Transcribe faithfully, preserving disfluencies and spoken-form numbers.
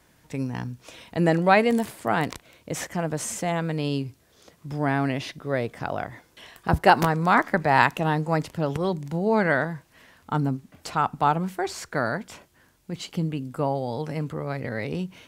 them. And then right in the front is kind of a salmony brownish gray color. I've got my marker back, and I'm going to put a little border on the top bottom of her skirt, which can be gold embroidery.